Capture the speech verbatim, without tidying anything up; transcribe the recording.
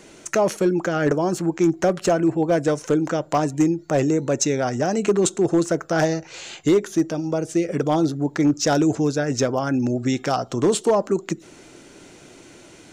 का फिल्म का advance booking तब चालू होगा जब फिल्म का पाँच दिन पहले बचेगा। यानी कि दोस्तों हो सकता है एक सितंबर से एडवांस बुकिंग चालू हो जाए जवान मूवी का। तो दोस्तों आप लोग